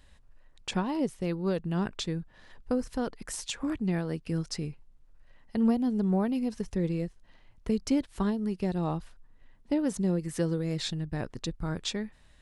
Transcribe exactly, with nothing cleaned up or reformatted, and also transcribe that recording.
Try as they would not to, both felt extraordinarily guilty. And when on the morning of the thirtieth they did finally get off, there was no exhilaration about the departure.